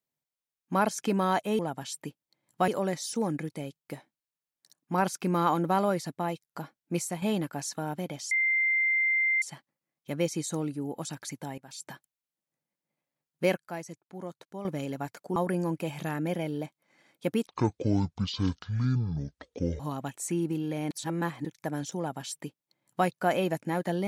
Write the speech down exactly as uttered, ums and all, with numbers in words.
Marskimaa ei lavasti, vai ole suon ryteikkö. Marskimaa on valoisa paikka, missä heinä kasvaa vedessä, ja vesi soljuu osaksi taivasta. Verkkaiset purot polveilevat, kun auringon kehrää merelle, ja pitkäkoipiset linnut kohoavat siivilleen mähnyttävän sulavasti, vaikka eivät näytä